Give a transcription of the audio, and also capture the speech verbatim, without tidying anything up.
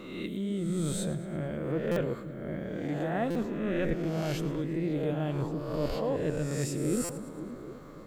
и минусы. Во-первых, региональных, я так понимаю, что будет три региональных УПП, это Новосибирск,